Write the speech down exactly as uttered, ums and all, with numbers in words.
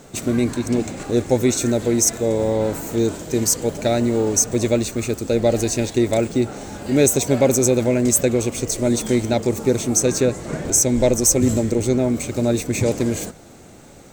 Miękkich nóg po wyjściu na boisko w tym spotkaniu. Spodziewaliśmy się tutaj bardzo ciężkiej walki i my jesteśmy bardzo zadowoleni z tego, że przetrzymaliśmy ich napór w pierwszym secie. Są bardzo solidną drużyną, przekonaliśmy się o tym już